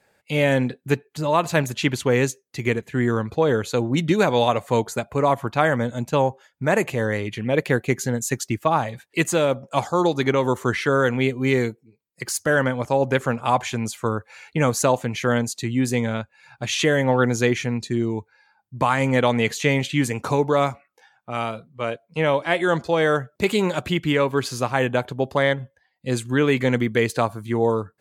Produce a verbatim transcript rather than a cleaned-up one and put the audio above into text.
And the, a lot of times the cheapest way is to get it through your employer. So we do have a lot of folks that put off retirement until Medicare age, and Medicare kicks in at sixty-five. It's a, a hurdle to get over for sure. And we we experiment with all different options for, you know, self-insurance, to using a, a sharing organization, to buying it on the exchange, to using Cobra. Uh, but, you know, at your employer, picking a P P O versus a high deductible plan is really going to be based off of your